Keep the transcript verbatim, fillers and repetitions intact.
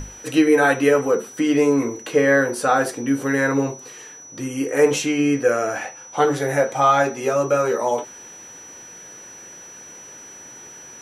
To give you an idea of what feeding and care and size can do for an animal, the Enchi, the one hundred percent het pied, the yellow belly are all